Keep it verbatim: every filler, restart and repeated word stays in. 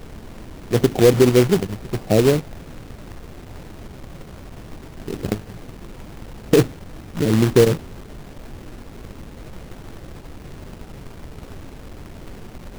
ya في الكبار دول برضه بنشوف حاجة يعني انت